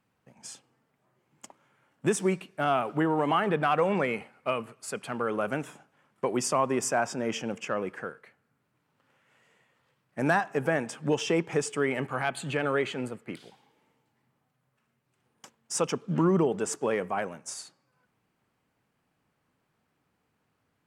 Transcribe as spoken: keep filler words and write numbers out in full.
things. This week, uh, we were reminded not only of September eleventh, but we saw the assassination of Charlie Kirk. And that event will shape history and perhaps generations of people. Such a brutal display of violence.